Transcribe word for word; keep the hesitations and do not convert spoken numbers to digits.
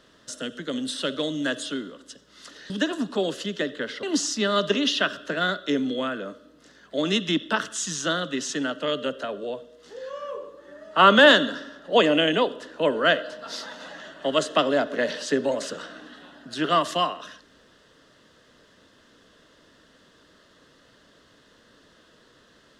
C'est un peu comme une seconde nature. T'sais. Je voudrais vous confier quelque chose. Même si André Chartrand et moi, là, on est des partisans des sénateurs d'Ottawa. Amen! Oh, il y en a un autre. All right. On va se parler après. C'est bon, ça. Du renfort.